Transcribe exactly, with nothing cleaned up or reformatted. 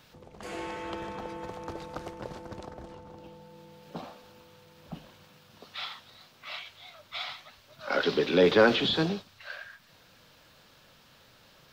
Out a bit late, aren't you, Sonny?